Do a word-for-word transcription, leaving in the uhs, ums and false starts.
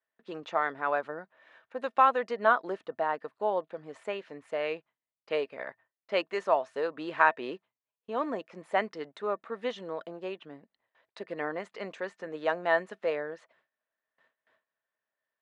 charm, however, for the father did not lift a bag of gold from his safe and say, "Take her, take this also, be happy." He only consented to a provisional engagement, took an earnest interest in the young man's affairs,